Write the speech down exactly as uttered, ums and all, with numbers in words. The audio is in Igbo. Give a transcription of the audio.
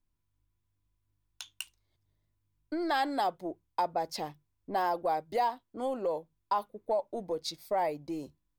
Nnanna bu abacha na agwa bịa n'ụlọ akwụkwọ ụbọchị Fraịde.